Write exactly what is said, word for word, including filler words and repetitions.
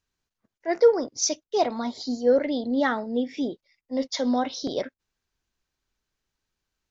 Rydw i'n sicr mai hi yw'r un iawn i fi yn y tymor hir.